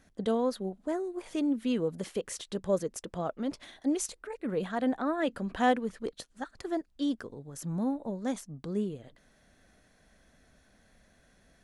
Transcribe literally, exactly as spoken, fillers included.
The doors were well within view of the fixed deposits department, and Mister Gregory had an eye compared with which that of an eagle was more or less bleared.